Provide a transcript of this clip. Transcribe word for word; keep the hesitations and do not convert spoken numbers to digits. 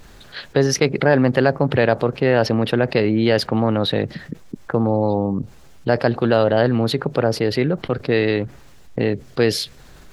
Pues es que realmente la compré era porque hace mucho la quería, es como, no sé, como la calculadora del músico, por así decirlo, porque eh, pues